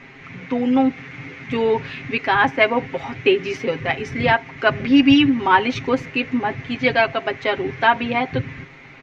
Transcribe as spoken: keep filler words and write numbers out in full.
दोनों जो विकास है वो बहुत तेज़ी से होता है। इसलिए आप कभी भी मालिश को स्किप मत कीजिए। अगर आपका बच्चा रोता भी है तो